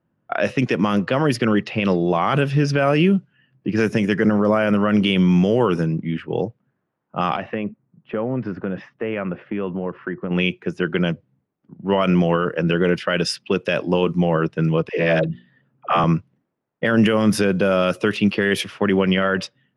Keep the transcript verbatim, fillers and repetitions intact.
I think that Montgomery's going to retain a lot of his value because I think they're going to rely on the run game more than usual. Uh, I think Jones is going to stay on the field more frequently because they're going to run more and they're going to try to split that load more than what they had. Um, Aaron Jones had uh, thirteen carries for forty-one yards.